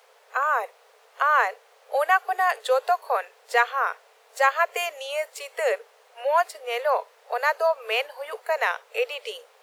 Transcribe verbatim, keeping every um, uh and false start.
ᱟᱨ ᱟᱨ ᱚᱱᱟ ᱠᱷᱚᱱᱟᱜ ᱡᱚᱛᱚ ᱠᱷᱚᱱ ᱡᱟᱦᱟᱸ ᱡᱟᱦᱟᱸᱛᱮ ᱱᱤᱭᱟᱹ ᱪᱤᱛᱟᱹᱨ ᱢᱚᱸᱡᱽ ᱧᱮᱞᱚᱜ ᱚᱱᱟ ᱫᱚ ᱢᱮᱱ ᱦᱩᱭᱩᱜ ᱠᱟᱱᱟ ᱮᱰᱤᱴᱤᱝ।